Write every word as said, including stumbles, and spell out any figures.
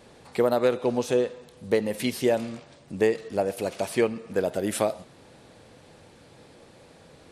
que van a ver cómo se benefician de la deflactación de la tarifa